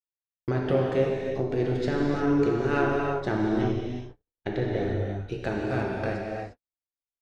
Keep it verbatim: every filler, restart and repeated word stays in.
Matoke obedo cam ma kimaro camone adada i Kampala.